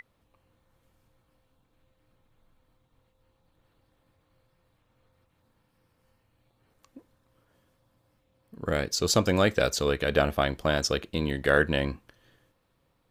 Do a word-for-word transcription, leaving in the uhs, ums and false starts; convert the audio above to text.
Right, so something like that. So like identifying plants like in your gardening,